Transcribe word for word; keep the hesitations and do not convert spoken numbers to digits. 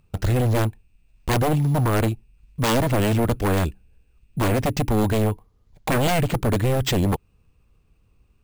യാത്രയിൽ ഞാൻ പതിവിൽ നിന്ന് മാറി വേറെ വഴിയിലൂടെ പോയാൽ വഴിതെറ്റിപ്പോവുകയോ കൊള്ളയടിക്കപ്പെടുകയോ ചെയ്യുമോ?